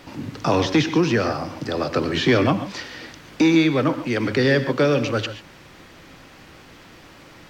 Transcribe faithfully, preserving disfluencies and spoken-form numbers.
als discos i a, i a la televisió, no? I, bueno, i en aquella època doncs vaig